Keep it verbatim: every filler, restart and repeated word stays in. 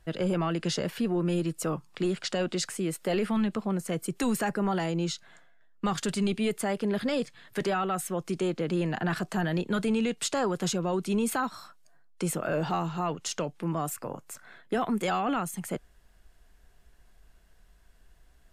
der ehemaligen Chefin, die mir jetzt ja gleichgestellt war, ein Telefon bekommen und sagt sie, du, sag mal einmal, machst du deine Bücher eigentlich nicht? Für den Anlass wollte ich dir darin nachher nicht noch deine Leute bestellen, das ist ja wohl deine Sache. Die so, äh, halt, stopp, um was geht's? Ja, um den Anlass. Ich gesagt,